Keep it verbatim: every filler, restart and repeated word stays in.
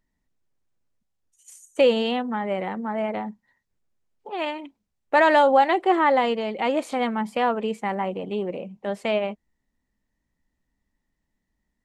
Sí, madera, madera. Eh, Pero lo bueno es que es al aire, ahí hace demasiado brisa al aire libre. Entonces,